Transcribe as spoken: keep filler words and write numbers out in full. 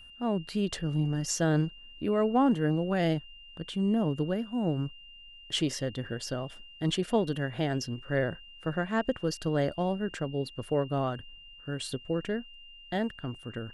"Oh, Dieterle, my son, you are wandering away, but you know the way home," she said to herself, and she folded her hands in prayer, for her habit was to lay all her troubles before God, her supporter and comforter.